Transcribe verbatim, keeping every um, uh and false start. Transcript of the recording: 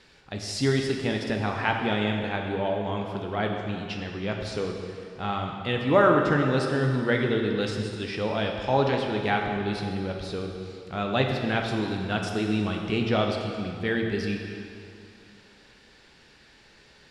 I seriously can't extend how happy I am to have you all along for the ride with me each and every episode. Um, and if you are a returning listener who regularly listens to the show, I apologize for the gap in releasing a new episode. Uh, life has been absolutely nuts lately. My day job is keeping me very busy.